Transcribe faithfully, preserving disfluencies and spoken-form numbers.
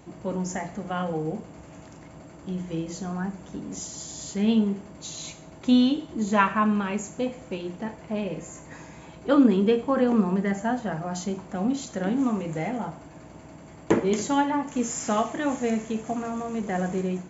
por um certo valor. E vejam aqui, gente, que jarra mais perfeita é essa? Eu nem decorei o nome dessa jarra, eu achei tão estranho o nome dela. Deixa eu olhar aqui só para eu ver aqui como é o nome dela direito.